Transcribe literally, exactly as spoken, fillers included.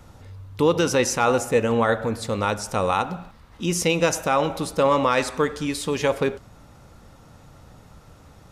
Todas as salas terão ar-condicionado instalado e sem gastar um tostão a mais, porque isso já foi